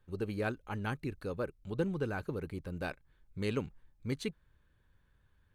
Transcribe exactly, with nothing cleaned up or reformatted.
உதவியால் அந்நாட்டிற்கு அவர் முதன் முதலாக வருகை தந்தார். மேலும் மிச்சிகன்